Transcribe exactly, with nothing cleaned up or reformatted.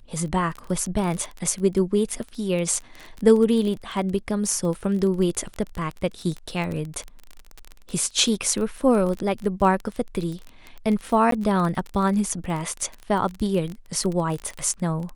His back was bent as with the weight of years, though really it had become so from the weight of the pack that he carried. His cheeks were furrowed like the bark of a tree, and far down upon his breast fell a beard as white as snow.